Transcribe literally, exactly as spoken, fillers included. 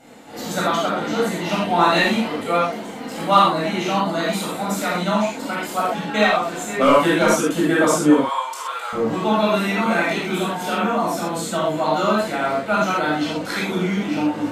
Si ça marche pas pour quelque chose, c'est des gens qui ont un avis, tu vois. Parce que moi, à mon avis, les gens, mon avis sur Franz Ferdinand, je pense pas qu'ils soient hyper appréciés. Alors, quel est personne on peut pas encore donner les noms, il y en a quelques-uns confirmés, on sait aussi d'en voir d'autres, il y a plein de gens, il y a des gens très connus, des gens